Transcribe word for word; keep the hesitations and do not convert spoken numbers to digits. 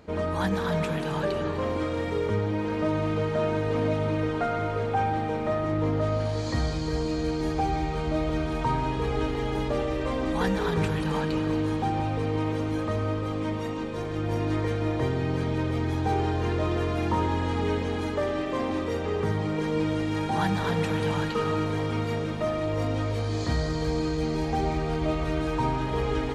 one hundred Audio. one hundred Audio. one hundred Audio.